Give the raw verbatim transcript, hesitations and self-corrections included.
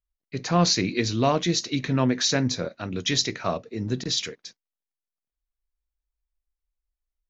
Itarsi is largest economic center and logistic hub in the district.